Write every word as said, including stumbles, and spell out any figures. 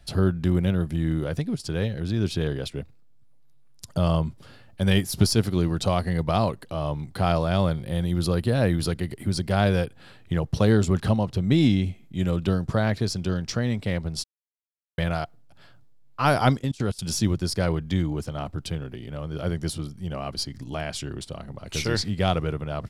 heard do an interview. I think it was today. It was either today or yesterday. Um, and they specifically were talking about um, Kyle Allen, and he was like, yeah, he was like, a, he was a guy that, you know, players would come up to me, you know, during practice and during training camp and stuff. Man, I, I, I'm interested to see what this guy would do with an opportunity, you know. And I think this was, you know, obviously last year he was talking about because sure. he got a bit of an opportunity.